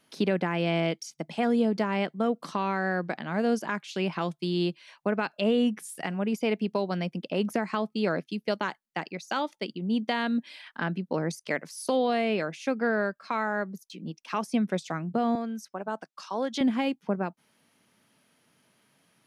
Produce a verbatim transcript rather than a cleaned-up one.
keto diet, the paleo diet, low carb, and are those actually healthy? What about eggs? And what do you say to people when they think eggs are healthy, or if you feel that that yourself, that you need them? Um, people are scared of soy or sugar, or carbs. Do you need calcium for strong bones? What about the collagen hype? What about